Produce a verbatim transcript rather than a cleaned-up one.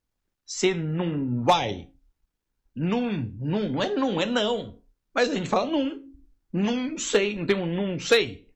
Você não vai. Não, não, não é não, é não. Mas a gente fala não. Não sei, não tem um não sei.